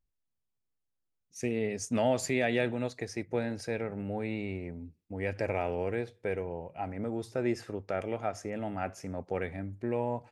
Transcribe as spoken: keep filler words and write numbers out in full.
Sí, es- no, sí, hay algunos que sí pueden ser muy, muy aterradores, pero a mí me gusta disfrutarlos así en lo máximo. Por ejemplo,